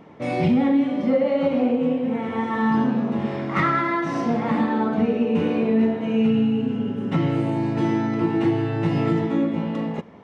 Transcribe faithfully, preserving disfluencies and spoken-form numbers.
Any day now I shall be